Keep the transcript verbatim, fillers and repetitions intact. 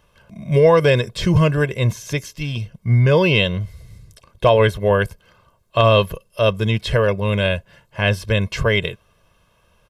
more than two hundred sixty million dollars worth of, of the new Terra Luna has been traded.